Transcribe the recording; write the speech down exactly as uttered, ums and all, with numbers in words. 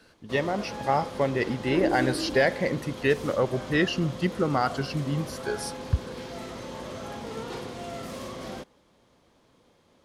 Jemand sprach von der Idee eines stärker integrierten europäischen diplomatischen Dienstes.